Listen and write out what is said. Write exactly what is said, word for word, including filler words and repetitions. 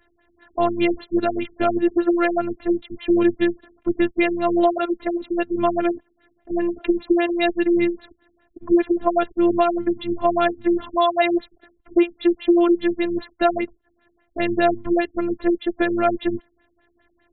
On yesterday we started with a rare attention to what it is, which is getting a lot of attention at the moment, and concerning as it is, Griffin Hospital by Richie Hyde the highest feature shortages in the state, and uh, threat from the teacher federation.